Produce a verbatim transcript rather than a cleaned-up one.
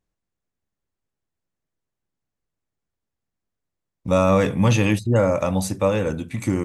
Bah ouais, moi j'ai réussi à, à m'en séparer là. Depuis que